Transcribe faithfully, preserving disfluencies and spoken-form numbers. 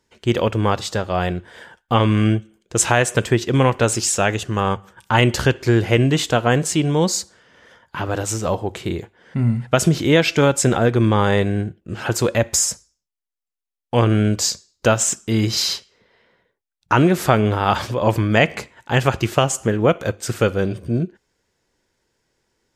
geht automatisch da rein. Ähm, das heißt natürlich immer noch, dass ich, sage ich mal, ein Drittel händisch da reinziehen muss, aber das ist auch okay. Hm. Was mich eher stört, sind allgemein halt so Apps und dass ich angefangen habe, auf dem Mac einfach die Fastmail Web App zu verwenden